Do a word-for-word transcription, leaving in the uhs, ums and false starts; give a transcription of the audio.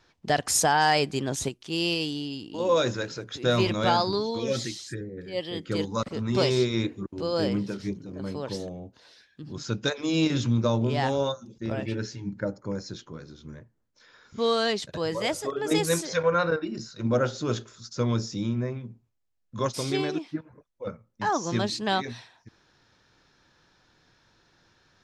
Darkseid e não sei quê, Pois, e, essa e questão, vir não para é? a Dos góticos luz, é, é ter, aquele ter lado que. Pois, negro, tem muito a pois, ver a também força. com o Uhum. satanismo, de algum Yeah, modo, tem a pois. ver assim um bocado com essas coisas, não é? Pois, pois, Embora as essa, pessoas mas nem, nem esse. percebam nada disso, embora as pessoas que são assim nem gostam mesmo é do Sim, filme pá, e de ser algumas não. diferente.